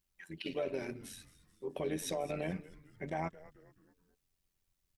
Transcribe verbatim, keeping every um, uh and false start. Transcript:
Esse aqui guardado. Eu coleciono, né? A garrafa